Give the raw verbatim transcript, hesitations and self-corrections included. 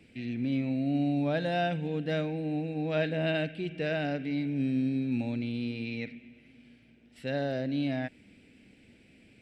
علم ولا هدى ولا كتاب منير. ثانية